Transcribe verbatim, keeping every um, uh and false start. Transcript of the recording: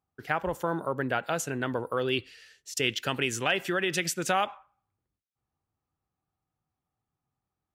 Capital firm, Urban dot U S, and a number of early stage companies. Life, you ready to take us to the top?